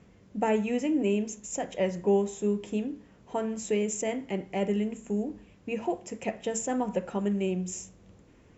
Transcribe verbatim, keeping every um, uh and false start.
by using names such as Goh Soo Khim Hon Sui Sen and Adeline Foo we hope to capture some of the common names